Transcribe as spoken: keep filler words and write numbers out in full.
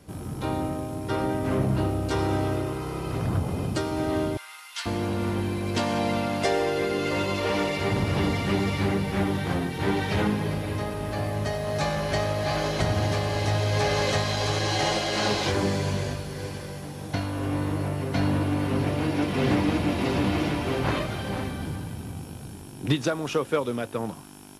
Dites à mon chauffeur de m'attendre.